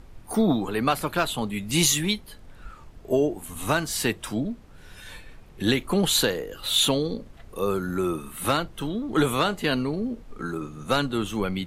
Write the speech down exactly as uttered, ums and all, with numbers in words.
cours, les masterclass sont du dix-huit au vingt-sept août. Les concerts sont euh, le vingt août, le vingt et un août, le vingt-deux août à midi.